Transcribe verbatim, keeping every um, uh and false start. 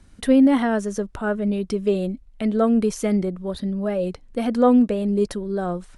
Between the houses of Parvenu Devine and long-descended Wotton Wade there had long been little love.